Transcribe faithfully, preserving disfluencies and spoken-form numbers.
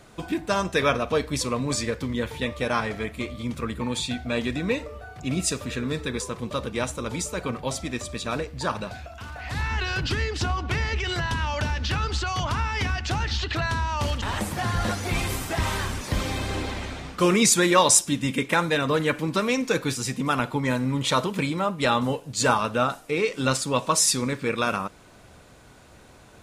più tante, guarda, poi qui sulla musica tu mi affiancherai perché gli intro li conosci meglio di me. Inizia ufficialmente questa puntata di Hasta la Vista con ospite speciale Giada. Con i suoi ospiti che cambiano ad ogni appuntamento, e questa settimana, come annunciato prima, abbiamo Giada e la sua passione per la radio.